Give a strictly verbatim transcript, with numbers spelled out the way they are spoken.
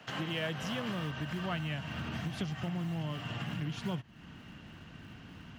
четыре один, добивание, ну все же, по-моему, Вячеслав